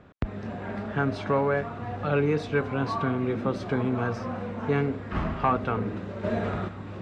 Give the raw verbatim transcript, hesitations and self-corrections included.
Hans Strohe's earliest reference to him refers to him as young Hartong.